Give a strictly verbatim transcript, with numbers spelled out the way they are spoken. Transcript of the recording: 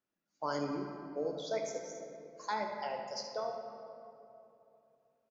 Finally, both sexes had at the stop.